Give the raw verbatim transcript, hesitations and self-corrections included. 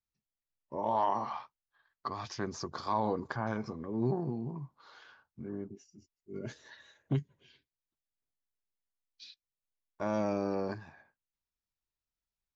Oh Gott, wenn es so grau und kalt und uh, nee, das ist äh, äh,